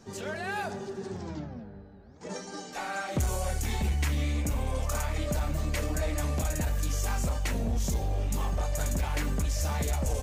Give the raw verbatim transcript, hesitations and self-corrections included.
Turn up! Tayo ay Pilipino, kahit anong kulay ng balat, isa sa puso, mapatagal, Bisaya o